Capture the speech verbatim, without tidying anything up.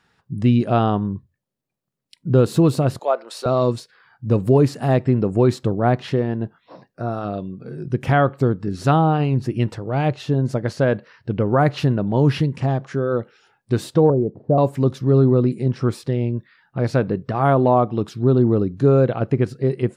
the um, the Suicide Squad themselves, the voice acting, the voice direction, um, the character designs, the interactions. Like I said, the direction, the motion capture, the story itself looks really, really interesting. Like I said, the dialogue looks really, really good. I think it's if